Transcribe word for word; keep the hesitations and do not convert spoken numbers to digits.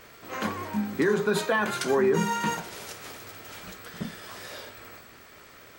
Here's the stats for you.